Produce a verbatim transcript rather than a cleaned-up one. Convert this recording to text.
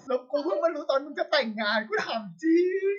แล้วกูเพิ่งมารู้ตอนมึงจะแต่งงานกูถามจริง